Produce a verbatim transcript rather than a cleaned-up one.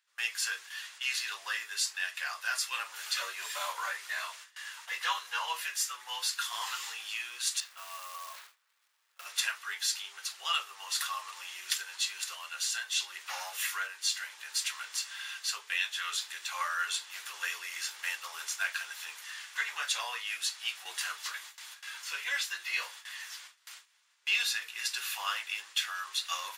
makes it easy to lay this neck out. That's what I'm going to tell you about right now. I don't know if it's the most commonly used uh, uh, tempering scheme. It's one of the most commonly used, and it's used on essentially all fretted stringed instruments. So banjos and guitars and ukuleles and mandolins and that kind of thing pretty much all use equal tempering. So here's the deal. Music is defined in terms of